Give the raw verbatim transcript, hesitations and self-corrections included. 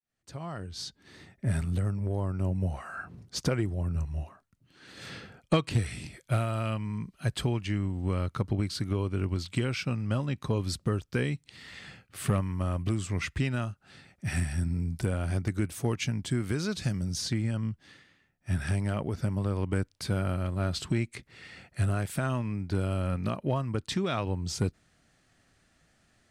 guitars and learn war no more, study war no more. Okay, um, I told you uh, a couple of weeks ago that it was Gershon Melnikov's birthday from uh, Blues Rosh Pina, and uh, had the good fortune to visit him and see him and hang out with him a little bit uh, last week. And I found uh, not one but two albums that